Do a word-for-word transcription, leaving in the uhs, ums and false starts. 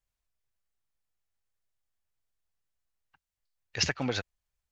Esta conversación